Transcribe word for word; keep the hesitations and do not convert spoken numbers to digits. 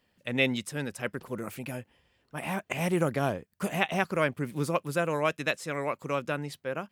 And then you turn the tape recorder off and you go, mate, how, how did I go? How, how could I improve? Was I, was that all right? Did that sound all right? Could I have done this better?